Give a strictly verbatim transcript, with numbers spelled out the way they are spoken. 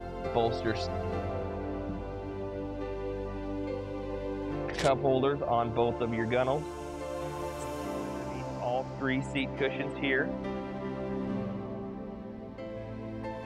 bolsters. Cup holders on both of your gunnels. All three seat cushions here.